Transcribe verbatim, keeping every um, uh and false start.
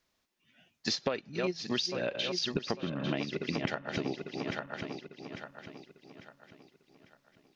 Despite years of research, the problem remains intractable.